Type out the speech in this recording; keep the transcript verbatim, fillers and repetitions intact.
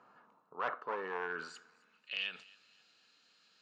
rec players, and